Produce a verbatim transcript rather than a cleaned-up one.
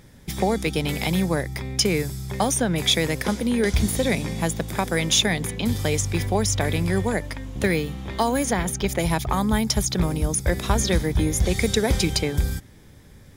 before beginning any work. two. Also make sure the company you are considering has the proper insurance in place before starting your work. three. Always ask if they have online testimonials or positive reviews they could direct you to.